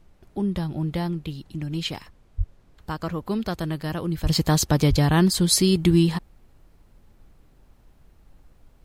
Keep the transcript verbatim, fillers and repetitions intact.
undang-undang di Indonesia. Pakar Hukum Tata Negara Universitas Padjadjaran Susi Dwi